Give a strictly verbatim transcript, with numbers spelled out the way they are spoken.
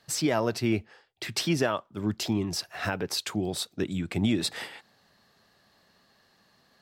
Ciality to tease out the routines, habits, tools that you can use.